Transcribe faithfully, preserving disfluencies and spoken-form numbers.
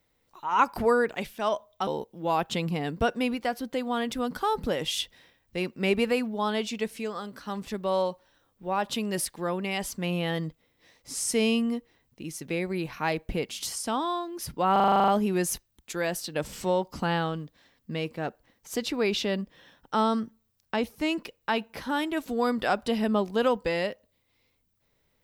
awkward I felt watching him, but maybe that's what they wanted to accomplish. They maybe they wanted you to feel uncomfortable watching this grown-ass man sing these very high-pitched songs while he was dressed in a full clown makeup situation. Um, I think I kind of warmed up to him a little bit.